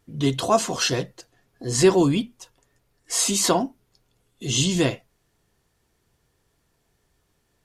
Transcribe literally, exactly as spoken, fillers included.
des Trois Fourchettes, zéro huit, six cents Givet